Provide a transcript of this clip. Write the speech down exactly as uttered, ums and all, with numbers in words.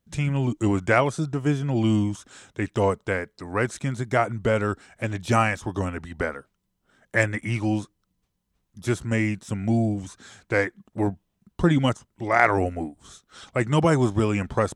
team to, it was Dallas's division to lose. They thought that the Redskins had gotten better and the Giants were going to be better. And the Eagles just made some moves that were pretty much lateral moves. Like, nobody was really impressed